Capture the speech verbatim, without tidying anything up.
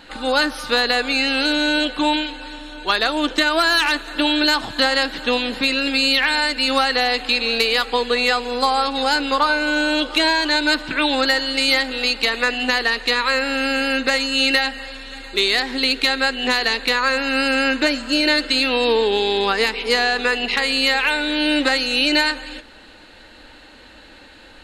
أسفل منكم ولو تواعدتم لاختلفتم في الميعاد ولكن ليقضي الله أمرا كان مفعولا ليهلك من هلك عن بينة ليهلك من هلك عن بينة ويحيى من حي عن بينة